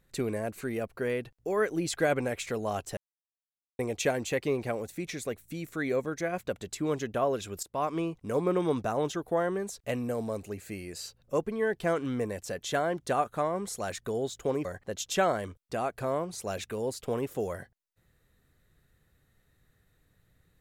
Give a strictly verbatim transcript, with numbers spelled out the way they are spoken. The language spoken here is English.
to an ad-free upgrade, or at least grab an extra latte. A Chime checking account with features like fee-free overdraft up to two hundred dollars with SpotMe, no minimum balance requirements, and no monthly fees. Open your account in minutes at chime.com slash goals twenty-four. That's chime.com slash goals twenty-four.